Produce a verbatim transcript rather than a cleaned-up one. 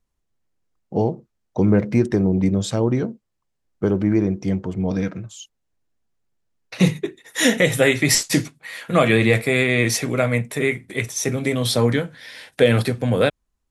o convertirte en un dinosaurio, pero vivir en tiempos modernos. Está difícil. No, yo diría que seguramente este, ser un dinosaurio, pero en los tiempos modernos.